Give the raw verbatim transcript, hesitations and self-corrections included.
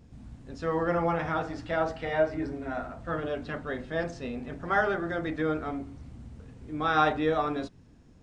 And so we're going to want to house these cows' calves using a permanent temporary fencing. And primarily we're going to be doing, um, my idea on this